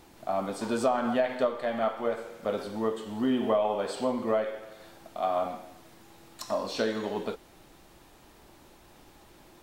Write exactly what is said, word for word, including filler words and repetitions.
Um, it's a design Yak Dog came up with, but it works really well. They swim great. Um, I'll show you a little bit.